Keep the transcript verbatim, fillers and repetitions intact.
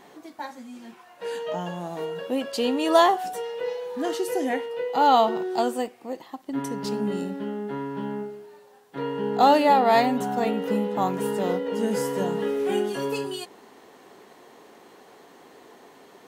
Did Pasadena. Oh. Wait, Jamie left? No, she's still here. Oh, I was like, what happened to Jamie? Oh yeah, Ryan's playing ping pong still. Just still.